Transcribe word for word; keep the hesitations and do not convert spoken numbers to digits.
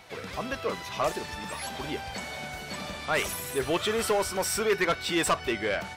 これアンデッドラル別に払われてるの別にいいか。これでいい。はい。で、墓地リソースの全てが消え去っていく。